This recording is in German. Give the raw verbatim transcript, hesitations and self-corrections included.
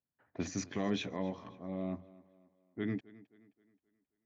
Das ist, glaube ich, auch äh, irgendwie